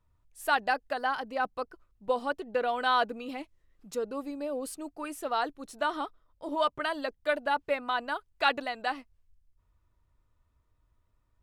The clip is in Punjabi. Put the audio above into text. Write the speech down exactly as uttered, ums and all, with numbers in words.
ਸਾਡਾ ਕਲਾ ਅਧਿਆਪਕ ਬਹੁਤ ਡਰਾਉਣਾ ਆਦਮੀ ਹੈ। ਜਦੋਂ ਵੀ ਮੈਂ ਉਸ ਨੂੰ ਕੋਈ ਸਵਾਲ ਪੁੱਛਦਾ ਹਾਂ, ਉਹ ਆਪਣਾ ਲੱਕੜ ਦਾ ਪੈਮਾਨਾ ਕੱਢ ਲੈਂਦਾ ਹੈ।